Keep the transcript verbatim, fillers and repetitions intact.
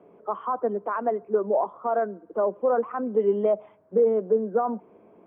اللقاحات اللي اتعملت مؤخرا توفرها الحمد لله بنظام